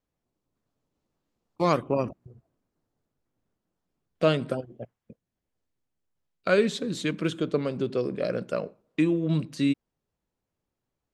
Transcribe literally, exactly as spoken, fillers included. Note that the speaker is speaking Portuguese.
Claro, claro. Tem, tem. É isso, é isso. É por isso que eu também estou a ligar. Então, eu meti.